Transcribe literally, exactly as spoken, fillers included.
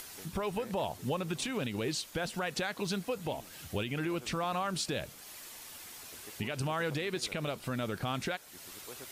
pro football. One of the two, anyways. Best right tackles in football. What are you going to do with Teron Armstead? You got Demario Davis coming up for another contract.